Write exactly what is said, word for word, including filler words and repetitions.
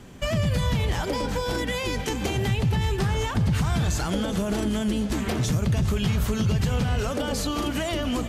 सामना घर ननी झरका खुली फुल गजरा लगा सुरे